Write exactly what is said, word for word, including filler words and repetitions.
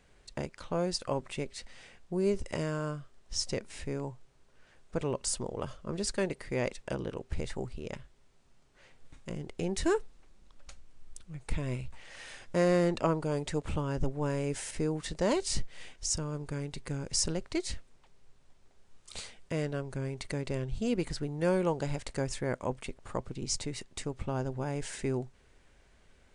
a closed object with our step fill, but a lot smaller. I'm just going to create a little petal here and enter. Okay, and I'm going to apply the wave fill to that. So I'm going to go select it, and I'm going to go down here because we no longer have to go through our object properties to, to apply the wave fill.